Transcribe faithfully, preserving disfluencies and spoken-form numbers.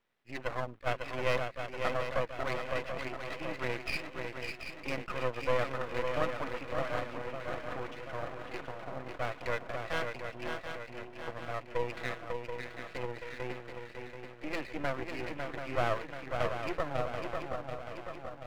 View the home dot C A, I know folks wait, wait, wait, Sea Ridge, input over there, one point two five nine million Ford home, backyard, fantastic view over Mount Baker, Baylor State. You're going to see my review in a few hours. View the home.